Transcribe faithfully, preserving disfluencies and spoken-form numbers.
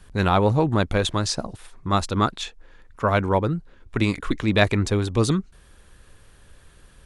"Then I will hold my purse myself, Master Much," cried Robin, putting it quickly back into his bosom.